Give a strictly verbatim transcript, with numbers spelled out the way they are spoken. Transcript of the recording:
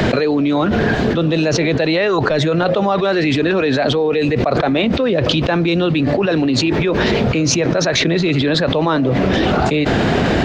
reunión donde la Secretaría de Educación ha tomado algunas decisiones sobre, sobre el departamento y aquí también nos vincula al municipio en ciertas acciones y decisiones que está tomando. Eh,